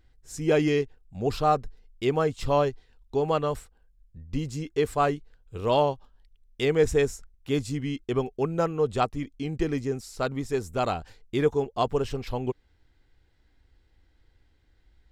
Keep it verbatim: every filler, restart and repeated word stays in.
CIA, Mossad, MI ছয়, কোমানফ, DGFI, র, MSS, KGB এবং অন্যান্য জাতির ইন্টেলিজেন্স সার্ভিসেস দ্বারা এরকম অপারেশন সংগঠিত